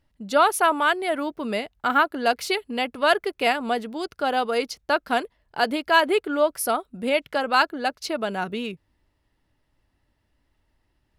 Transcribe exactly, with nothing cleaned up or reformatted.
जँ सामान्य रूपमे अहाँक लक्ष्य नेटवर्ककेँ मजबूत करब अछि तखन अधिकाधिक लोकसँ भेंट करबाक लक्ष्य बनाबी।